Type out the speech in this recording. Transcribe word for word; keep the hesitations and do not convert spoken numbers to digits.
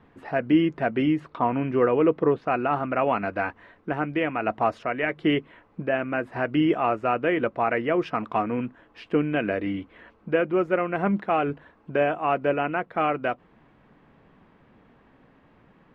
مذهبي تبعیض قانون جوړولو پروسه لا هم روانه ده. له همدې امله په استرالیا کې د مذهبي ازادۍ لپاره یو شان قانون شتون نه لري. د دوه زره و نهم کال د عادلانه کار د